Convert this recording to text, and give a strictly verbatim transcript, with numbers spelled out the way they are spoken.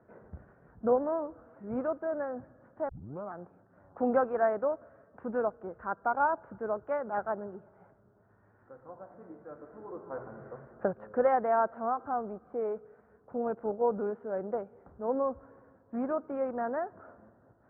너무 위로 뜨는 스텝은 안 돼. 공격이라 해도 부드럽게 갔다가 부드럽게 나가는 게 있어요. 그러니까 정확한 스텝이 있어야 또 속으로 잘 가니까. 그렇죠. 그래야 내가 정확한 위치에 공을 보고 누를 수가 있는데 너무 위로 뛰면은